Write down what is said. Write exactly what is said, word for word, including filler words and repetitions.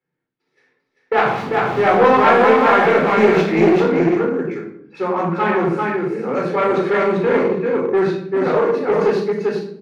Yeah, yeah, yeah. Well, I, I, I got a PhD in literature, so I'm kind of, kind of, you know, that's what I was trained to do. There's, there's, you know, it's, it's just, it's just